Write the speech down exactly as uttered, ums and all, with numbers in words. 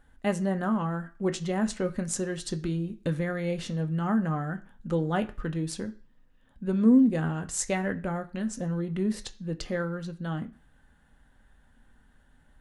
As Nannar, which Jastrow considers to be a variation of Narnar, the light producer, the moon god scattered darkness and reduced the terrors of night.